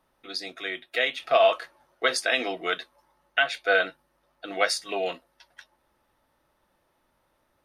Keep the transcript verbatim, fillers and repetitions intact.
neighbours include Gage Park, West Englewood, Ashburn and West Lawn.